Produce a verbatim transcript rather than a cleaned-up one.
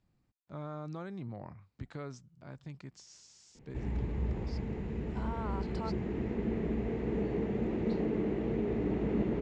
Uh, not anymore, because I think it's basically impossible. Ah, talk.